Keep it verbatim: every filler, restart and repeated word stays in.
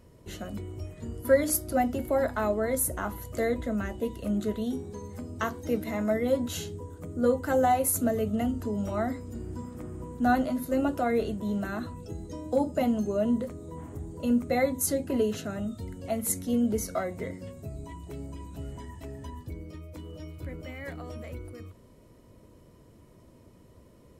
First twenty-four hours after traumatic injury, active hemorrhage, localized malignant tumor, non-inflammatory edema, open wound, impaired circulation, and skin disorder. Prepare all the equipment.